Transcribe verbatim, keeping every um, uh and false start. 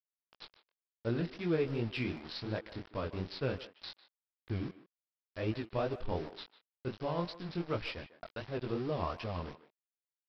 A Lithuanian Jew was selected by the insurgents, who, aided by the Poles, advanced into Russia at the head of a large army.